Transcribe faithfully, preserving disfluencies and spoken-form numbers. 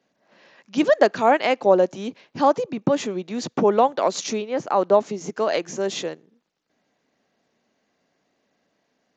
Given the current air quality, healthy people should reduce prolonged or strenuous outdoor physical exertion.